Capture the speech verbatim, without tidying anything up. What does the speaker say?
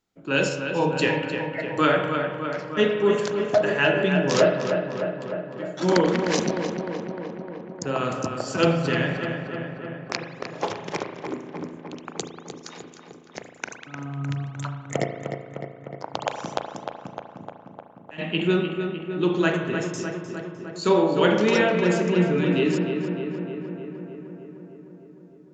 plus object. But I put the helping word before the subject. And it will look like this. So what we are basically doing is